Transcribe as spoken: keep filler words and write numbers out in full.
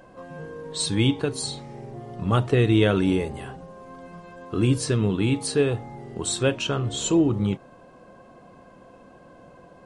Svitac, materija lijenja, licem u lice u svečan sudnji